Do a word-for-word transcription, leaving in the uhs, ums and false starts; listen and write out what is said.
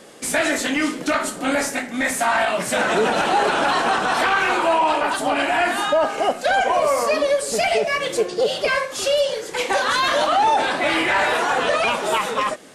He says it's a new Dutch ballistic missile, sir. Cannonball, that's what it is. Don't be silly, you're selling that into the Edam cheese. Edam?